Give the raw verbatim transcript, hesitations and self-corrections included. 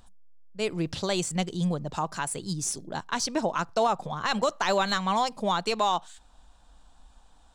they replace 那个英文的 podcast 的意思啦。啊，是要给阿斗啊看，啊，不过台湾人嘛拢会看对不？